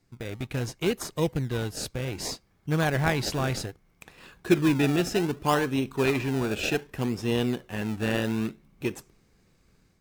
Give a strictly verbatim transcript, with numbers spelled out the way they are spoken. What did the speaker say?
Bay, because it's open to space, no matter how you slice it. Could we be missing the part of the equation where the ship comes in and then gets